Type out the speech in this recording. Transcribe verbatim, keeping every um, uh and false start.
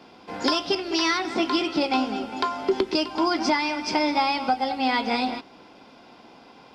लेकिन मियार से गिर के नहीं कि कूद जाए, उछल जाए, बगल में आ जाए।